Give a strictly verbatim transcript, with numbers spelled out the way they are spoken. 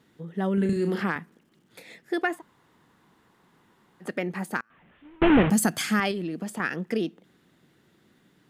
เราลืมค่ะคือภาษาจะเป็นภาษาไม่เหมือนภาษาไทยหรือภาษาอังกฤษ